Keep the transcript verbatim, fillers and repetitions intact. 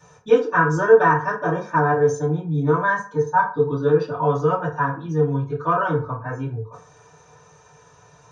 یک ابزار برکت برای خبررسانی بینام است که ثبت و گزارش آزار و تبعیض محیط کار را امکان پذیر می‌کند.